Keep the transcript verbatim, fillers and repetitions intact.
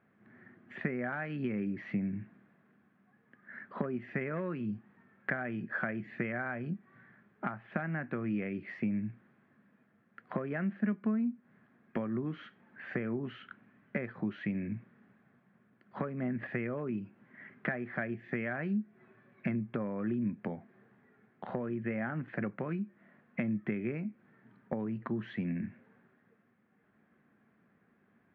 Ceaieisin. Hoiceoi kai haiceai αθάνατοieisin. Hoi anthropoi polus theus έχουσιν. Hoi men theoi kai haiceai en to Olimpo. Hoi de anthropoi en tege oikusin.